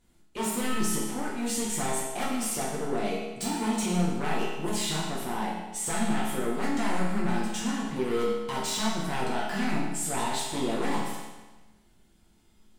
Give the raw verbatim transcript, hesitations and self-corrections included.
is there to support your success every step of the way. Do retail right with Shopify. Sign up for a one dollar per month trial period at shopify dot com slash B O F.